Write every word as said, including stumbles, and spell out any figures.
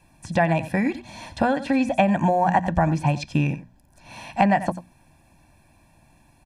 to donate food, toiletries and more at the Brumbies H Q. And that's all.